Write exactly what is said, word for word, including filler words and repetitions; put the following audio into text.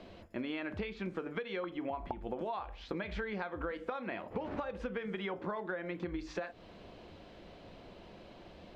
In the annotation for the video you want people to watch, so make sure you have a great thumbnail. Both types of in-video programming can be set